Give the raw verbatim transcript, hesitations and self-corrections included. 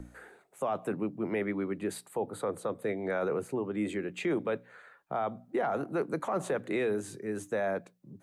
thought that we, we, maybe we would just focus on something uh, that was a little bit easier to chew. But uh, yeah, the, the concept is, is that